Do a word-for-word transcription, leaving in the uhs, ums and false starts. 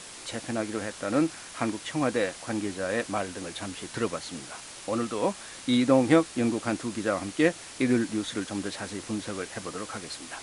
재편하기로 했다는 한국 청와대 관계자의 말 등을 잠시 들어봤습니다. 오늘도 이동혁, 영국한 두 기자와 함께 이들 뉴스를 좀 더 자세히 분석을 해보도록 하겠습니다.